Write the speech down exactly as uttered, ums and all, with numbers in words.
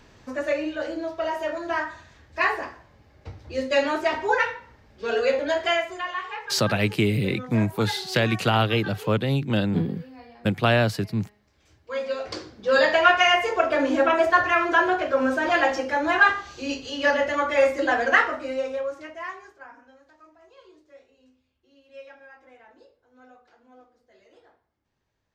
que seguir irnos por la segunda casa y usted no se apura. Yo le voy a tener que decir a la jefa. Så der er ikke, ikke nogen for særlig klare regler for det, ikke? Men mm. man plejer at sætte dem. Pues yo, yo le tengo que decir porque mi jefa me está preguntando que cómo sale la chica nueva y, y yo le tengo que decir la verdad porque yo ya llevo siete años trabajando en esta compañía y usted y, y ella me va a creer a mí, no lo, no lo que usted le diga.